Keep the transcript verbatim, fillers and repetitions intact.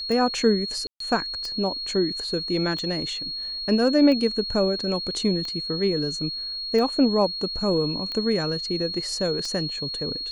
They are truths, fact, not truths of the imagination, and though they may give the poet an opportunity for realism, they often rob the poem of the reality that is so essential to it.